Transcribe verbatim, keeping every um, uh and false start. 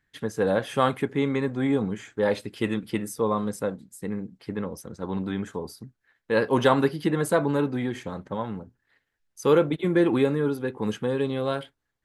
Mesela şu an köpeğim beni duyuyormuş veya işte kedim kedisi olan mesela senin kedin olsa mesela bunu duymuş olsun. Veya o camdaki kedi mesela bunları duyuyor şu an, tamam mı? Sonra bir gün böyle uyanıyoruz ve konuşmayı öğreniyorlar.